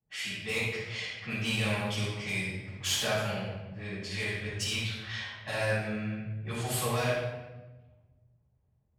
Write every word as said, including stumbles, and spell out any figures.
feedback, que me digam aquilo que gostavam de, de ver debatido. Ahm, eu vou falar